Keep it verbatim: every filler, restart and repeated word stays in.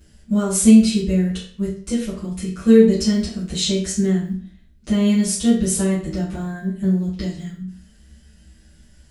While Saint Hubert with difficulty cleared the tent of the Sheikh's men, Diana stood beside the divan and looked at him.